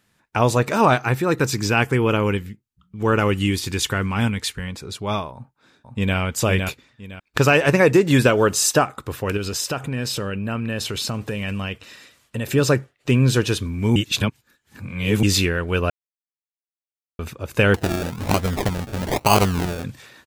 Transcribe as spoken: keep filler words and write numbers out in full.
I was like, oh, I, I feel like that's exactly what I would have word I would use to describe my own experience as well. You know, it's like, you know, you know, cause I, I think I did use that word stuck before. There was a stuckness or a numbness or something. And like, and it feels like things are just moving, you know, easier with like, of, of therapy and having bottom and